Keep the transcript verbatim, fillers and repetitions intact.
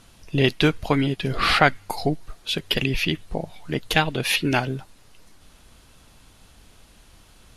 Les deux premiers de chaque groupe se qualifient pour les quarts de finale.